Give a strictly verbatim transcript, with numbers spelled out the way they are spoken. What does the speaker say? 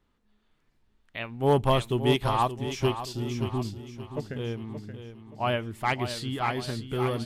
Jeg må påstå, at vi ikke har haft en trick siden hunden. Okay. Øhm, okay. Og jeg vil faktisk sige, at Ice er en bedre